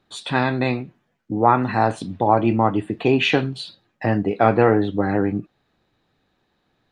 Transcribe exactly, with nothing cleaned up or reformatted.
standing, one has body modifications and the other is wearing